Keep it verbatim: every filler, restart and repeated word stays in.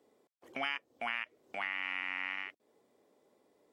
Wah, wah, wah.